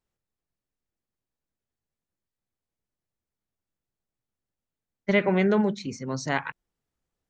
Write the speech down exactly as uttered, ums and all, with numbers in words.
Te recomiendo muchísimo. O sea,